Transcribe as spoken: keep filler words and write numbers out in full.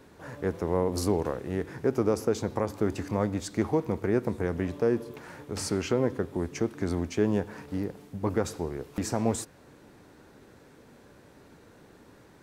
этого взора. И это достаточно простой технологический ход, но при этом приобретает совершенно какое-то четкое звучание и богословие. И само